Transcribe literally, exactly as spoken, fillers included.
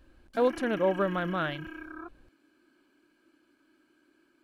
I will turn it over in my mind.